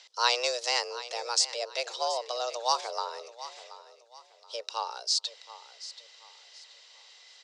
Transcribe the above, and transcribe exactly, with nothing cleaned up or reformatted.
I knew then there must be a big hole below the waterline. He paused.